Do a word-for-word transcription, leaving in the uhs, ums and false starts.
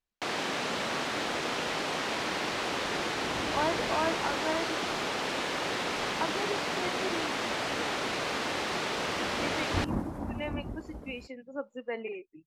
और और अगर अगर मेरे को सिचुएशन तो सबसे पहले ये थी